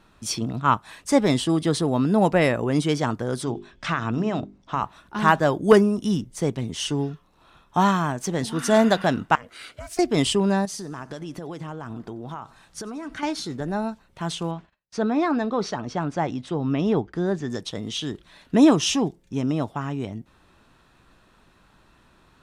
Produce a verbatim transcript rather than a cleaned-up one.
情哈，这本书就是我们诺贝尔文学奖得主卡缪哈他的《瘟疫》这本书。哇，这本书真的很棒。那这本书呢是玛格丽特为他朗读哈，怎么样开始的呢？他说，怎么样能够想象在一座没有鸽子的城市，没有树也没有花园，